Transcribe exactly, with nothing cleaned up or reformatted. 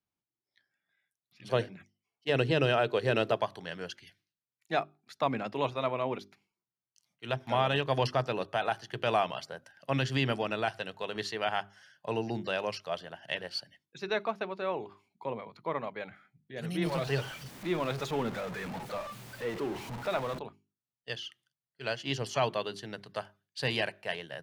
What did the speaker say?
Se on hieno, hienoja aikoja, hienoja tapahtumia myöskin. Ja Stamina on tulossa tänä vuonna uudestaan. Kyllä, mä oon aina joka vuosi katsellut, että lähtisikö pelaamaan sitä. Että onneksi viime vuonna lähtenyt, kun oli vissiin vähän ollut lunta ja loskaa siellä edessä. Niin. Sitä ei kahteen vuoteen ollut, kolme vuotta. Korona on pieni. pieni. Niin, viime, vuonna sitä, viime vuonna sitä suunniteltiin, mutta ei tullut. Tänä vuonna tulee. Jes, kyllä isot shoutoutit sinne tota, sen järkkäjille.